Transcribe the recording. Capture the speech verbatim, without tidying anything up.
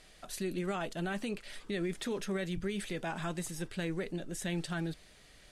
Absolutely right. And I think, you know, we've talked already briefly about how this is a play written at the same time as